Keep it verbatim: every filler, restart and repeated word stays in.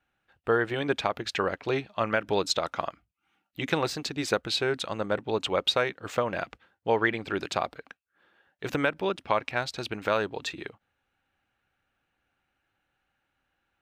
by reviewing the topics directly on medbullets dot com. You can listen to these episodes on the MedBullets website or phone app while reading through the topic. If the MedBullets podcast has been valuable to you,